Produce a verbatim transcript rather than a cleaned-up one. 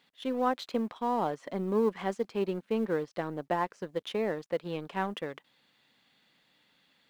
She watched him pause and move hesitating fingers down the backs of the chairs that he encountered.